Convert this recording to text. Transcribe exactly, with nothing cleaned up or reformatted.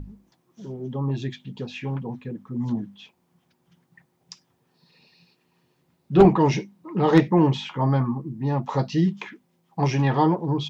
euh, dans mes explications dans quelques minutes. Donc, en, la réponse quand même bien pratique, en général, on